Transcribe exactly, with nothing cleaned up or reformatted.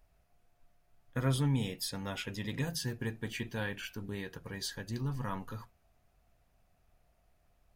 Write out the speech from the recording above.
Разумеется, наша делегация предпочитает, чтобы это происходило в рамках